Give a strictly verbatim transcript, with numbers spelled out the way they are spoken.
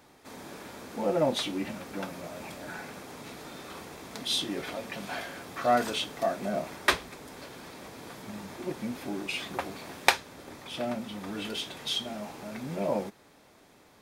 What else do we have going on here? Let's see if I can pry this apart now. I'm looking for little signs of resistance now. I know